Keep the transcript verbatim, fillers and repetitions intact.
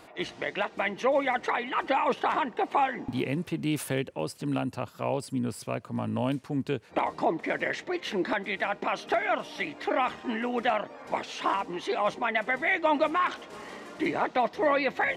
Ist mir glatt mein Soja-Chai-Latte aus der Hand gefallen. Die N P D fällt aus dem Landtag raus, minus zwei Komma neun Punkte. Da kommt ja der Spitzenkandidat Pasteur, Sie Trachtenluder. Was haben Sie aus meiner Bewegung gemacht? Die hat doch treue Fans.